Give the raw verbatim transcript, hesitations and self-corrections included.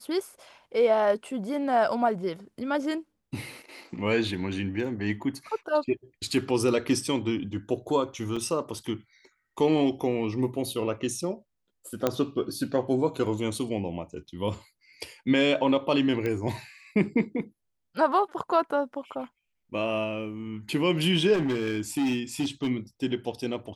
Suisse et euh, tu dînes euh, aux Maldives. Imagine. Ouais, j'imagine bien. Mais écoute, Trop top. je t'ai je t'ai posé la question de, du pourquoi tu veux ça. Parce que quand, quand je me pense sur la question, c'est un sup- super pouvoir qui revient souvent dans ma tête, tu vois. Mais on n'a pas les mêmes raisons. Ah bon, pourquoi toi? Pourquoi? Bah, euh, tu vas me juger, mais si, si je peux me téléporter n'importe